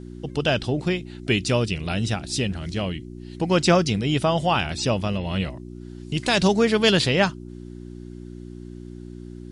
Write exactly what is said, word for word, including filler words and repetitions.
不戴头盔被交警拦下现场教育。不过交警的一番话呀，笑翻了网友。你戴头盔是为了谁呀？